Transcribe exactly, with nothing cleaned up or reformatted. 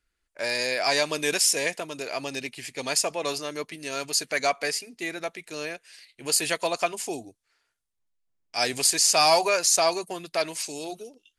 É, aí a maneira certa, a maneira, a maneira que fica mais saborosa, na minha opinião, é você pegar a peça inteira da picanha e você já colocar no fogo. Aí você salga, salga quando tá no fogo.